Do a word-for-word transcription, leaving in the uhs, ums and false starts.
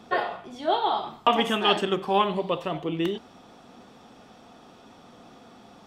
Ja! Ja, vi kan dra till lokalen, hoppa trampolin.